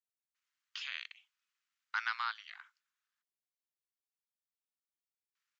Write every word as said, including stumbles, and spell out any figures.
K. Anamalia.